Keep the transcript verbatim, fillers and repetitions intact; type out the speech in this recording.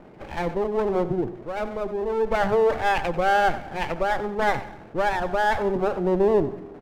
عدو مبين. وأما ذنوبه أعضاء أعضاء الله وأعضاء المؤمنين